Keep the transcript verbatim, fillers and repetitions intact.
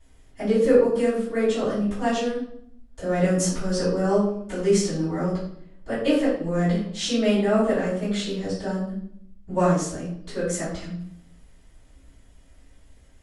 And if it will give Rachel any pleasure, though I don't suppose it will, the least in the world, but if it would, she may know that I think she has done wisely to accept him.